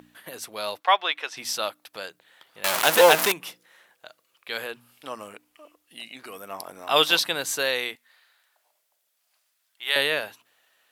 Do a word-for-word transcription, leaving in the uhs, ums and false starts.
as well. Probably because he sucked, but you know, I, th- well, I think. Uh, go ahead. No, no, you, you go. Then I'll. And I'll I was just gonna say. Yeah, yeah.